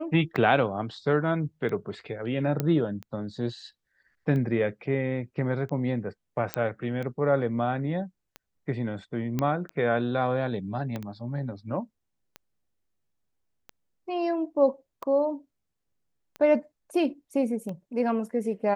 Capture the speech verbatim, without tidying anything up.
Sí, claro, Ámsterdam, pero pues queda bien arriba, entonces tendría que, ¿qué me recomiendas? Pasar primero por Alemania, que si no estoy mal, queda al lado de Alemania más o menos, ¿no? Sí, un poco, pero sí, sí, sí, sí, digamos que sí